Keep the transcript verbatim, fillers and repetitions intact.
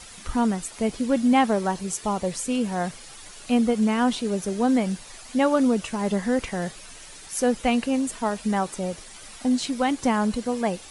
promised that he would never let his father see her, and that now she was a woman, no one would try to hurt her. So Thankin's heart melted, and she went down to the lake